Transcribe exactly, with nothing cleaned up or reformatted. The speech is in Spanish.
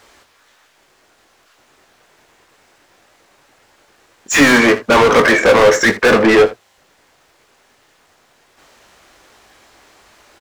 Sí, sí, sí, dame otra pista, no, estoy perdido.